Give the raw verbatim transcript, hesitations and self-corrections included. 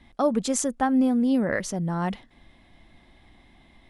Oh, but just a thumbnail nearer, said Nod.